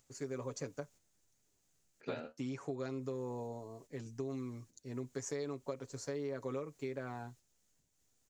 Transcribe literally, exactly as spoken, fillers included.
soy de los ochenta. Claro. Partí jugando el Doom en un P C, en un cuatrocientos ochenta y seis a color, que era